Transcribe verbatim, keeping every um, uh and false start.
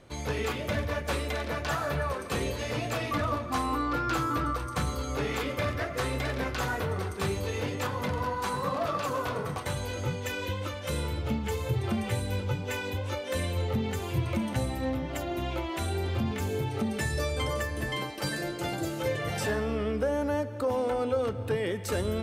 ചന്ദന കോലത്തെ